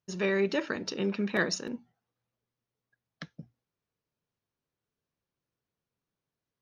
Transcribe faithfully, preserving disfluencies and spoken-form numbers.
is very different in comparison.